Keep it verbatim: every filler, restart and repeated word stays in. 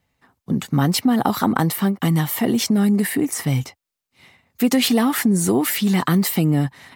und manchmal auch am Anfang einer völlig neuen Gefühlswelt. Wir durchlaufen so viele Anfänge